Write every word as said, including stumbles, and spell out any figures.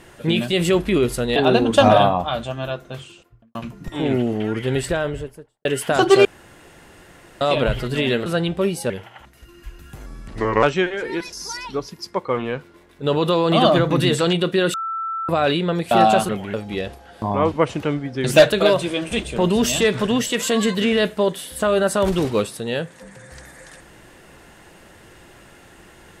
Nikt nie wziął piły, co nie? Ale no Jamera. A, Jamera też mam. Kurde, myślałem, że C cztery starcza. Dobra, to drillem. Zanim policja. Na razie jest dosyć spokojnie. No bo do, oni o, dopiero podjeżdżą, oni dopiero się wali, mamy chwilę Ta. czasu na wbije. No właśnie tam widzę już. Dlatego życiu, podłóżcie, podłóżcie wszędzie drille pod całe, na całą długość, co nie?